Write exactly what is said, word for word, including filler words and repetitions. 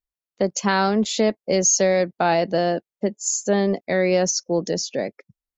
The township is served by the Pittston Area School District.